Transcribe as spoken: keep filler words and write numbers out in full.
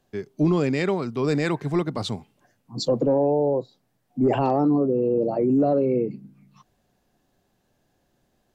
uno de enero, el dos de enero, ¿qué fue lo que pasó? Nosotros viajábamos de la isla de